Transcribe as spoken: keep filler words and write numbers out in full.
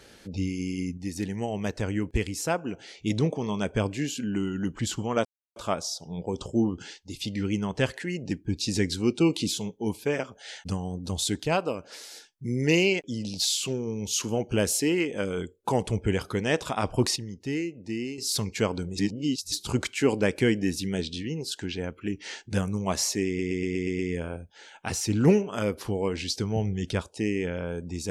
des, des éléments en matériaux périssables, et donc on en a perdu le, le plus souvent la trace. On retrouve des figurines en terre cuite, des petits ex-voto qui sont offerts dans, dans ce cadre, mais ils sont souvent placés, euh, quand on peut les reconnaître, à proximité des sanctuaires domestiques, des structures d'accueil des images divines, ce que j'ai appelé d'un nom assez, euh, assez long euh, pour justement m'écarter euh, des